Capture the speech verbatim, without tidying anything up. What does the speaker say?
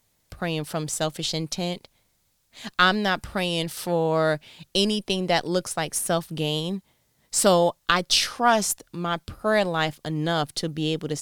praying from selfish intent. I'm not praying for anything that looks like self-gain. So I trust my prayer life enough to be able to